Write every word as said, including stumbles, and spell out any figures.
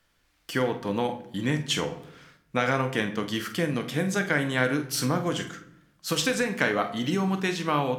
京都の伊根町、長野県と岐阜県の県境にある妻籠宿、そして前回は西表島を